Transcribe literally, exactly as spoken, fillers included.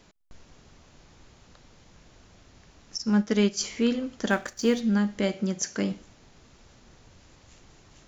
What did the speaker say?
смотреть фильм трактир на пятницкой